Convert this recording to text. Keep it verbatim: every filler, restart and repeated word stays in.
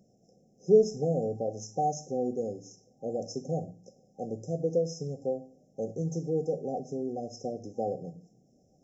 Here's more about the sparse glory days are yet to come on the capital Singapore and integrated luxury lifestyle development.